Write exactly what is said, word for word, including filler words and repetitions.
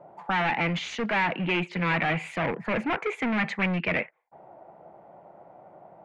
flour and sugar, yeast and iodized salt. So it's not dissimilar to when you get it